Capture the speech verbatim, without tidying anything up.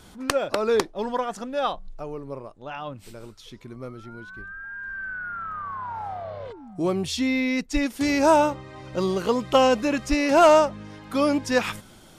بالله الي اول مره غتغنيها؟ اول مره. الله يعاونك. الا غلطت شي كلمه ماشي مشكل. ومشيتي فيها الغلطه درتيها كنت